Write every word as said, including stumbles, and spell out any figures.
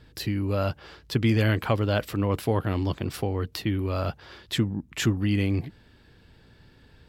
to uh, to be there and cover that for North Fork, and I'm looking forward to uh, to to reading